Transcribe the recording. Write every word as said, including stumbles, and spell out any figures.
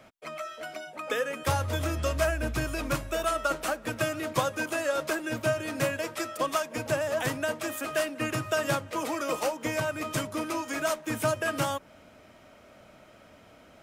तेरे कातिल दो नैन दिल मित्रा दा ठगदे नी बददे आ दिन वेरी नेड़े किथों लगदे इन्ना च स्टैंडर्ड तां अप हुण हो गया नी जुगनू भी राती साडे नाम